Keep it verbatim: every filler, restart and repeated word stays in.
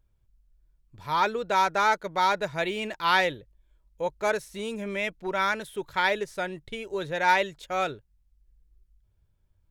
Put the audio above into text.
भालु दादाक बाद हरिन आयल, ओकर सिङ्घमे पुरान सुखाएल सण्ठी ओझरायल छल।